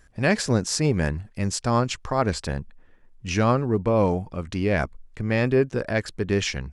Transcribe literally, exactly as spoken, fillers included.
An excellent seaman and staunch Protestant, Jean Ribaut of Dieppe, commanded the expedition.